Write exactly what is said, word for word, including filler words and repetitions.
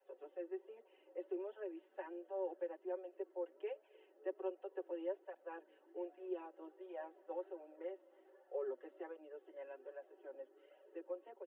nosotros. Es decir, estuvimos revisando operativamente por qué de pronto te podías tardar un día, dos días, dos o un mes, o lo que se ha venido señalando en las sesiones de consejo.